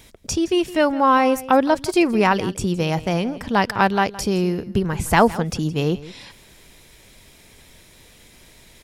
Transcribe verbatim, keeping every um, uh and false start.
T V film wise, I would love to do reality T V, I think. Like, I'd like to be myself on T V.